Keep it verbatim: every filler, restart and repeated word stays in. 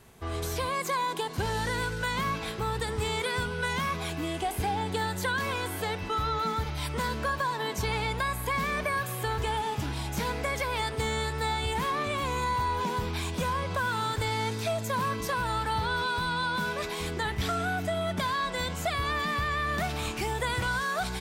시작의 부름에 모든 이름에 네가 새겨져 있을 뿐 낮과 밤을 지나 새벽 속에도 잠들지 않는 나의 열 번의 기적처럼 널 가득 안은 채 그대로